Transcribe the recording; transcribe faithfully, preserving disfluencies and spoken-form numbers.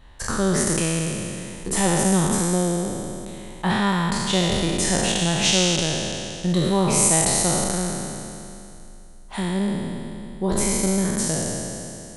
Close the gate. The tide was not low. A hand gently touched my shoulder, and a voice said softly, "Helen, what is the matter?"